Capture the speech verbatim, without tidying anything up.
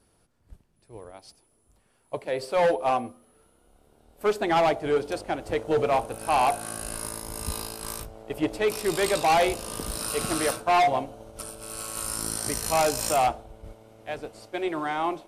to arrest. Okay, so um, first thing I like to do is just kind of take a little bit off the top. If you take too big a bite, it can be a problem because uh, as it's spinning around,